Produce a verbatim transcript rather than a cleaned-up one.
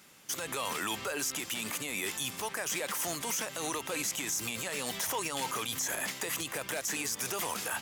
Lubelskie pięknieje i pokaż, jak fundusze europejskie zmieniają Twoją okolicę. Technika pracy jest dowolna.